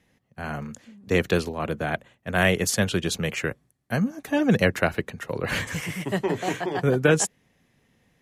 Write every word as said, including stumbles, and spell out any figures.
Um, mm-hmm. Dave does a lot of that. And I essentially just make sure I'm kind of an air traffic controller. That's